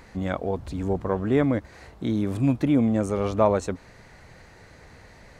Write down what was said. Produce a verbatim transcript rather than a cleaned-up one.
от его проблемы, и внутри у меня зарождалась